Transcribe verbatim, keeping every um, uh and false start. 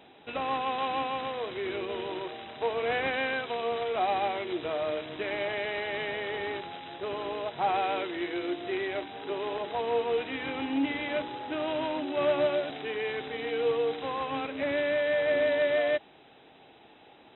Love you forever on the day. To have you dear, to hold you near, to worship you forever.